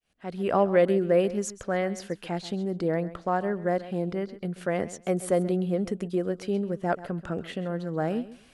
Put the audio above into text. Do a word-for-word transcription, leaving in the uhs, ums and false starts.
Had he already laid his plans for catching the daring plotter red-handed in France and sending him to the guillotine without compunction or delay?